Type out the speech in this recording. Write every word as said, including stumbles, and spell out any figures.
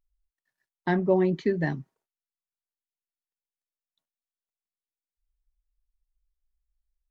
I'm going to them.